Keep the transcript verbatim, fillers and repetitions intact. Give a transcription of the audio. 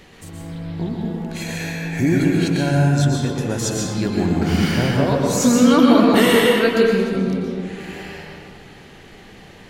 Höre ich da so etwas wie Ironie heraus? No, wirklich nicht.